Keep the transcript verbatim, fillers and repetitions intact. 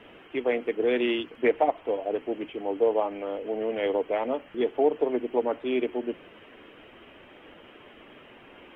perspectiva integrării de facto a Republicii Moldova în Uniunea Europeană. Eforturile diplomației Republicii